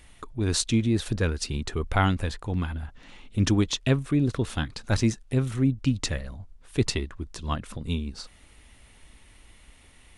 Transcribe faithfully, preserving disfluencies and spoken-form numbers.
with a studious fidelity to a parenthetical manner, into which every little fact, that is, every detail, fitted with delightful ease.